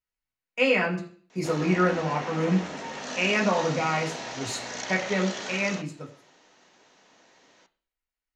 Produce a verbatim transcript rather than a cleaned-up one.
And he's a leader in the locker room, and all the guys respect him, and he's the